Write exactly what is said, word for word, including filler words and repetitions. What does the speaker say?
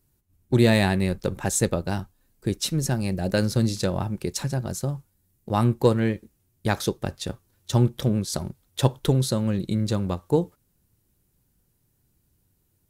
우리아의 아내였던 밧세바가 그의 침상에 나단 선지자와 함께 찾아가서 왕권을 약속받죠. 정통성, 적통성을 인정받고